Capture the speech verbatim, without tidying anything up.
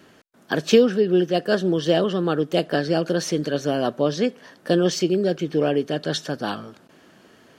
Arxius, biblioteques, museus, hemeroteques i altres centres de depòsit que no siguin de titularitat estatal.